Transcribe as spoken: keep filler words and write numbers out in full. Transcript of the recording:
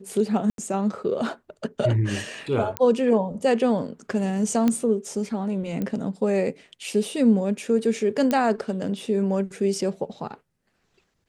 磁场相合。嗯，对然啊，后这种在这种可能相似的磁场里面，可能会持续磨出，就是更大的可能去磨出一些火花。